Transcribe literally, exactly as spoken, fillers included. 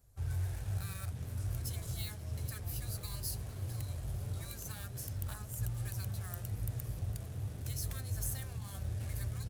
putting here little fuse guns to use that as a presenter. This one is the same one with a